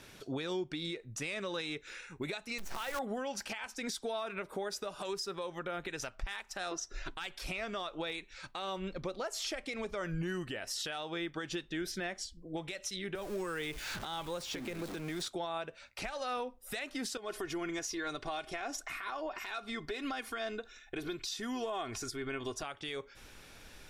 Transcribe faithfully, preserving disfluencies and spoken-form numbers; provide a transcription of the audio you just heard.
will be Danley. We got the entire world's casting squad and of course the hosts of Overdunk. It is a packed house. I cannot wait. Um, but let's check in with our new guests, shall we? Bridget Deuce next. We'll get to you, don't worry. Um, but let's check in with the new squad. Kello, thank you so much for joining us here on the podcast. How have you been, my friend? It has been too long since we've been able to talk to you.